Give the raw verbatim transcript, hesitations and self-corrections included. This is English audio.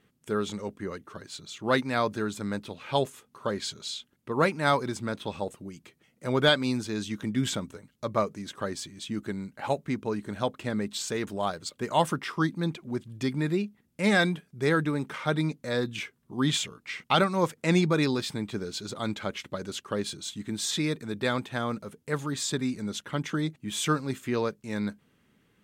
there is an opioid crisis. Right now, there is a mental health crisis. But right now, it is Mental Health Week. And what that means is you can do something about these crises. You can help people. You can help CAMH save lives. They offer treatment with dignity, and they are doing cutting-edge research. I don't know if anybody listening to this is untouched by this crisis. You can see it in the downtown of every city in this country. You certainly feel it in